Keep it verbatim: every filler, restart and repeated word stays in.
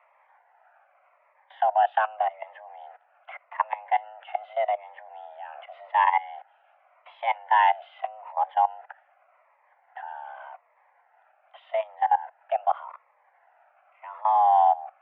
受过伤的原住民，他们跟全世界的原住民一样，就是在现代生活中，呃，适应的并不好，然后